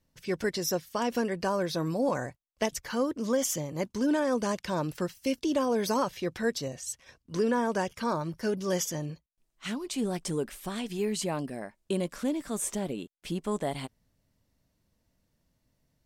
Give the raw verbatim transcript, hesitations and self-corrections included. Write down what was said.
If your purchase of five hundred dollars or more, that's code LISTEN at Blue Nile dot com for fifty dollars off your purchase. Blue Nile dot com, code LISTEN. How would you like to look five years younger? In a clinical study, people that have